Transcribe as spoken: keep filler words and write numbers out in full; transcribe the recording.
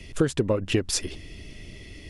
First about Gypsy.